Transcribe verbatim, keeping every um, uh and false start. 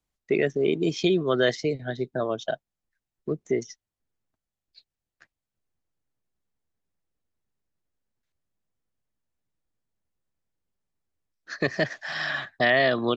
ঠিক আছে, এই নিয়ে সেই মজা, সেই হাসি তামাশা, বুঝছিস? হ্যাঁ,